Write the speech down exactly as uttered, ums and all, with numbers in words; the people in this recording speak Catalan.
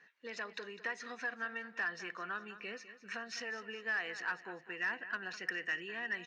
Les autoritats governamentals i econòmiques van ser obligades a cooperar amb la secretaria en això.